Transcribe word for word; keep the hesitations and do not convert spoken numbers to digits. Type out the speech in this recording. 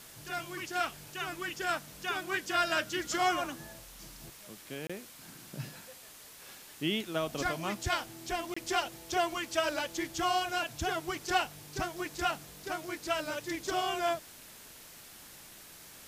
Ok. Y la otra toma. La chichona, changuicha, changuicha, changuicha, la chichona.